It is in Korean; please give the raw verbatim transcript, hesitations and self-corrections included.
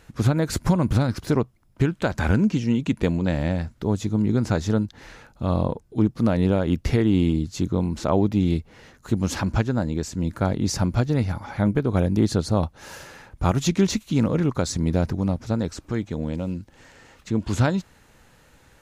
부산 엑스포는 부산 엑스포로 별도 다른 기준이 있기 때문에 또 지금 이건 사실은 어, 우리뿐 아니라 이태리 지금 사우디 그게 무슨 삼파전 아니겠습니까? 이 삼파전의 향배도 관련돼 있어서 바로 직결시키기는 어려울 것 같습니다. 더구나 부산 엑스포의 경우에는 지금 부산